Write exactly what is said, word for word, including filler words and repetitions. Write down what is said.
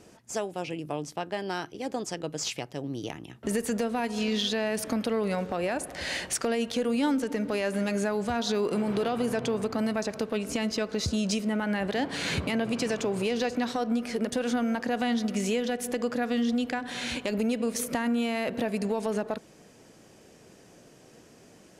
Zauważyli Volkswagena jadącego bez świateł mijania. Zdecydowali, że skontrolują pojazd. Z kolei kierujący tym pojazdem, jak zauważył mundurowych, zaczął wykonywać, jak to policjanci określili, dziwne manewry. Mianowicie zaczął wjeżdżać na chodnik, przepraszam, na krawężnik, zjeżdżać z tego krawężnika, jakby nie był w stanie prawidłowo zaparkować.